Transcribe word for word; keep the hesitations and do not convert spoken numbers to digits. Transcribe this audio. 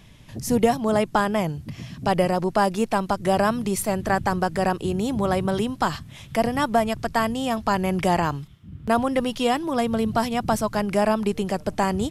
Sudah mulai panen. Pada Rabu pagi tampak garam di sentra tambak garam ini mulai melimpah karena banyak petani yang panen garam. Namun demikian, mulai melimpahnya pasokan garam di tingkat petani